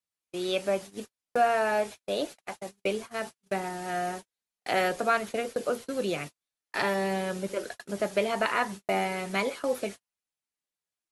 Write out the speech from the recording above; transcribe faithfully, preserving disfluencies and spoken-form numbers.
بجيب آه، الفراخ اتبلها ب آه، طبعا الفراخ بتبقى صدور يعني. آه، متب- متبلها بقى بملح وفلفل